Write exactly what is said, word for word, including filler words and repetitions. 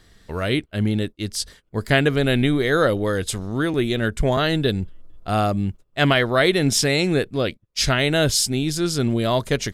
right? I mean, it, it's we're kind of in a new era where it's really intertwined. And um, am I right in saying that, like, China sneezes and we all catch a